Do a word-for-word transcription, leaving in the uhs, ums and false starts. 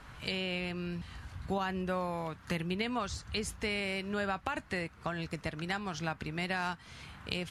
Eh, cuando terminemos esta nueva parte con el que terminamos la primera eh,